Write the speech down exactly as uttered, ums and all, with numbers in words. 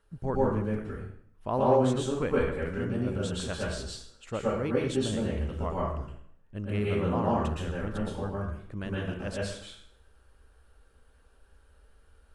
Important victory. Following so quick after many of their successes, struck great dismay into the Parliament, and gave an alarm to their principal army, commanded at Essex.